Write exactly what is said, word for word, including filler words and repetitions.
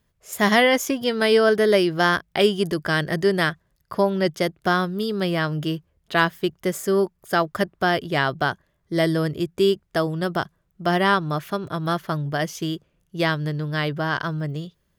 ꯁꯍꯔ ꯑꯁꯤꯒꯤ ꯃꯌꯣꯜꯗ ꯂꯩꯕ ꯑꯩꯒꯤ ꯗꯨꯀꯥꯟ ꯑꯗꯨꯅ ꯈꯣꯡꯅ ꯆꯠꯄ ꯃꯤ ꯃꯌꯥꯝꯒꯤ ꯇ꯭ꯔꯥꯐꯤꯛꯇꯁꯨ ꯆꯥꯎꯈꯠꯄ ꯌꯥꯕ ꯂꯂꯣꯟ ꯏꯇꯤꯛ ꯇꯧꯅꯕ ꯚꯔꯥ ꯃꯐꯝ ꯑꯃ ꯐꯪꯕ ꯑꯁꯤ ꯌꯥꯝꯅ ꯅꯨꯡꯉꯥꯏꯕ ꯑꯃꯅꯤ꯫